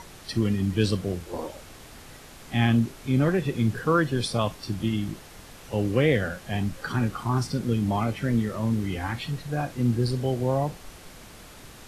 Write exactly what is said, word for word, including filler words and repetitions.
to an invisible world. And in order to encourage yourself to be aware and kind of constantly monitoring your own reaction to that invisible world,